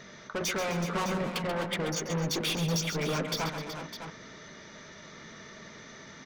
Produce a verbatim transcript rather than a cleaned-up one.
portraying prominent characters in Egyptian history like Tut.